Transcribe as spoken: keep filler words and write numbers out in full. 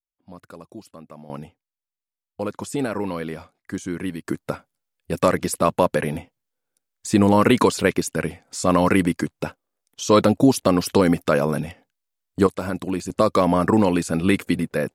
matkalla kustantamooni. Oletko sinä runoilija, kysyy rivikyttä ja tarkistaa paperini. Sinulla on rikosrekisteri, sanoo rivikyttä. Soitan kustannustoimittajalleni, jotta hän tulisi takaamaan runollisen likviditeetin.